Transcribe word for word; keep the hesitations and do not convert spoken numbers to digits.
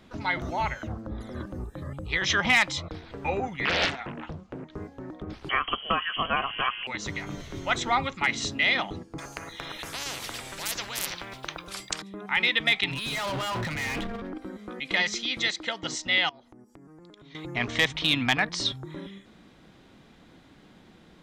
My water. Here's your hint. Oh yeah. Voice again. What's wrong with my snail? By the way, I need to make an E L O L command because he just killed the snail in fifteen minutes.